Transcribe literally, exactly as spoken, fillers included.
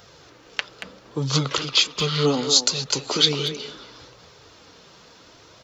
выключи пожалуйста эту хрень